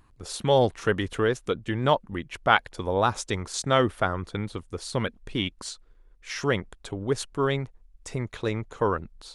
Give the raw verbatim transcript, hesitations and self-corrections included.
The small tributaries that do not reach back to the lasting snow fountains of the summit peaks shrink to whispering, tinkling currents.